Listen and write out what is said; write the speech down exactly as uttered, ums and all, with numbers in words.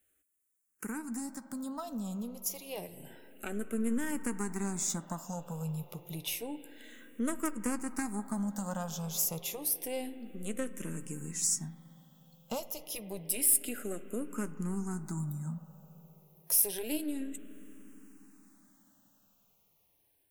Правда, это понимание нематериально, а напоминает ободряющее похлопывание по плечу, но когда до того кому-то выражаешь сочувствие, не дотрагиваешься. Этакий буддистский хлопок одной ладонью. К сожалению,